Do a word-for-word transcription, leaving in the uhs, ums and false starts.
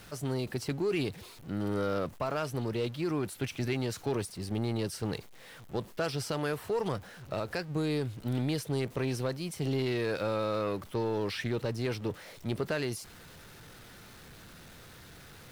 разные категории э, по-разному реагируют с точки зрения скорости изменения цены. Вот та же самая форма, э, как бы местные производители, э, кто шьет одежду, не пытались